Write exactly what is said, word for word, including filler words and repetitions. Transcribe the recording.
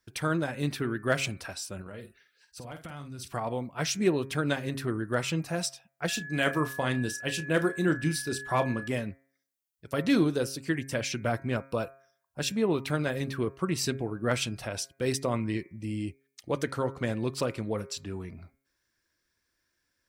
to turn that into a regression test then, right? So I found this problem. I should be able to turn that into a regression test. I should never find this. I should never introduce this problem again. If I do, that security test should back me up, but I should be able to turn that into a pretty simple regression test based on the, the what the curl command looks like and what it's doing.